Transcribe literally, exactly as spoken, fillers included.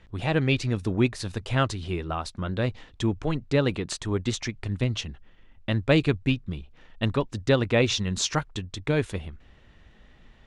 We had a meeting of the Whigs of the county here last Monday to appoint delegates to a district convention, and Baker beat me and got the delegation instructed to go for him.